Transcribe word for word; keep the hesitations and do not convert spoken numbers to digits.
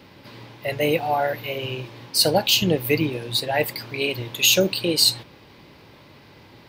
and they are a selection of videos that I've created to showcase